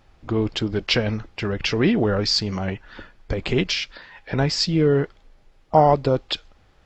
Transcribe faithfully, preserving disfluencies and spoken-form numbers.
go to the gen directory where I see my package, and I see here r dot